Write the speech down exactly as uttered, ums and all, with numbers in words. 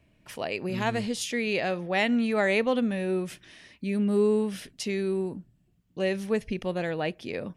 flight. We mm-hmm. have a history of when you are able to move, you move to live with people that are like you.